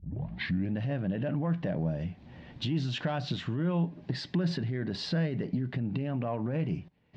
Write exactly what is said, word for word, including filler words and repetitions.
You're into heaven. It doesn't work that way. Jesus Christ is real explicit here to say that you're condemned already.